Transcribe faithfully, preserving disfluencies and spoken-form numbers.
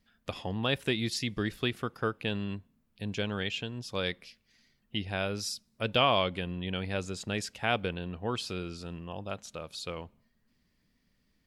the home life that you see briefly for Kirk in, in Generations. Like, he has a dog and, you know, he has this nice cabin and horses and all that stuff. So